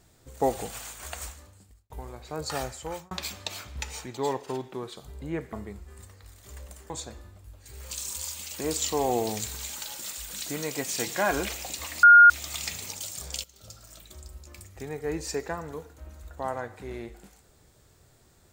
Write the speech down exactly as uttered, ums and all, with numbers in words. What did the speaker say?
poco con la salsa de soja y todos los productos de sal y el pan también. Entonces eso tiene que secar, tiene que ir secando para que